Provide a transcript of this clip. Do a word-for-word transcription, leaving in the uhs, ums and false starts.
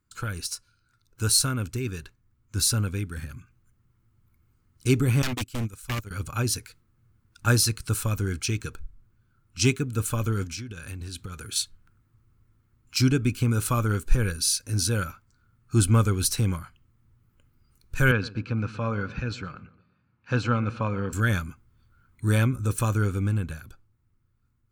Christ, the son of David, the son of Abraham. Abraham became the father of Isaac, Isaac the father of Jacob, Jacob the father of Judah and his brothers. Judah became the father of Perez and Zerah, whose mother was Tamar. Perez became the father of Hezron, Hezron the father of Ram, Ram the father of Amminadab.